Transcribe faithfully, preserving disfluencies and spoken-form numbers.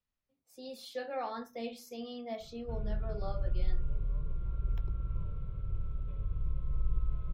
sees Sugar on stage singing that she will never love again.